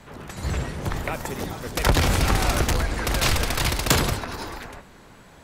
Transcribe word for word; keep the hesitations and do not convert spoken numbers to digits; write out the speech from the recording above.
Capturing.